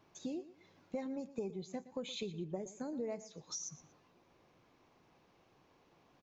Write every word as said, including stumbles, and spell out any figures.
pied permettait de s'approcher du bassin de la source.